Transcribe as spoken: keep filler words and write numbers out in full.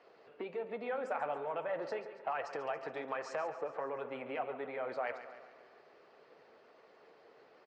Bigger videos that have a lot of editing that I still like to do myself, but for a lot of the, the other videos I've